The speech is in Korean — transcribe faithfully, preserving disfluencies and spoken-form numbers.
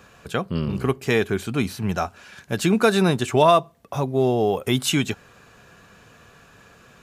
거죠. 음. 그렇게 될 수도 있습니다. 지금까지는 이제 조합하고 에이치유지